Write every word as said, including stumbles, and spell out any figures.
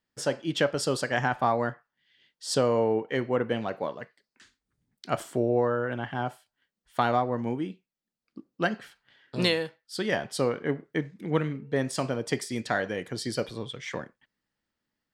It's like each episode's like a half hour. So it would have been like what, like a four and a half, five hour movie length. Yeah. So yeah, so it, it wouldn't have been something that takes the entire day because these episodes are short.